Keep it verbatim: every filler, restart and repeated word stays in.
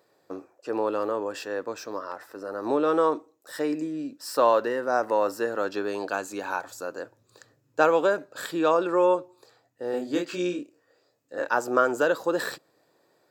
که مولانا باشه با شما حرف بزنم. مولانا خیلی ساده و واضح راجع به این قضیه حرف زده. در واقع خیال رو یکی از منظر خود